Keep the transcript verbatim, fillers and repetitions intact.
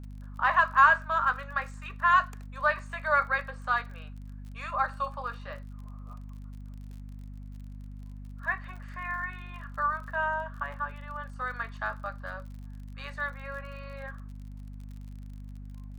I have asthma, I'm in my C PAP, you light a cigarette right beside me. You are so full of shit. Hi Pink Fairy, Baruka, hi, how you doing? Sorry my chat fucked up. Beezer Beauty.